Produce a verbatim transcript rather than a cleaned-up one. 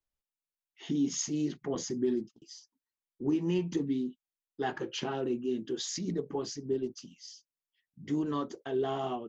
he sees possibilities. We need to be like a child again, to see the possibilities. Do not allow